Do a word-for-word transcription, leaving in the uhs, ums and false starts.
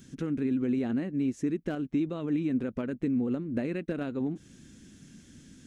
மற்றொன்றில் வெளியான நீ சிரித்தால் தீபாவளி என்ற படத்தின் மூலம் டைரக்டராகவும்